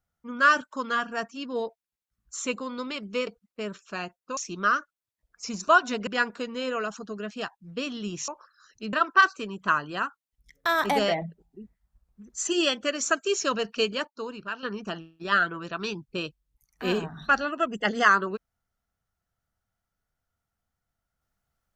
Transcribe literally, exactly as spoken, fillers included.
un arco narrativo secondo me ver- perfetto, sì, ma si svolge bianco e nero, la fotografia bellissimo, in gran parte in Italia, Ah, ed eh è, beh. sì, è interessantissimo perché gli attori parlano italiano, veramente, e Ah. parlano proprio italiano.